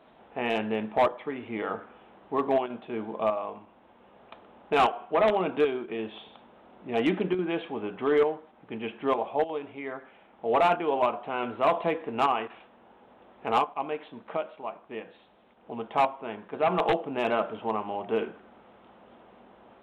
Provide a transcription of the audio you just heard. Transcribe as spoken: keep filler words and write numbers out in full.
and in part three here, we're going to, um, now what I want to do is, you know, you can do this with a drill. You can just drill a hole in here. Or what I do a lot of times is I'll take the knife and I'll, I'll make some cuts like this on the top thing, because I'm going to open that up is what I'm going to do.